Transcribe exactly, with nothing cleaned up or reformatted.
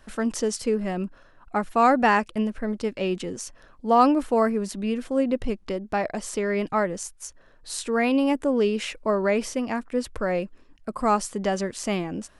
References to him are far back in the primitive ages, long before he was beautifully depicted by Assyrian artists, straining at the leash or racing after his prey across the desert sands.